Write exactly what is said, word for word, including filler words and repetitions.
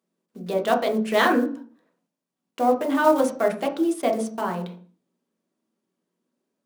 Get up and tramp. Torpenhow was perfectly satisfied.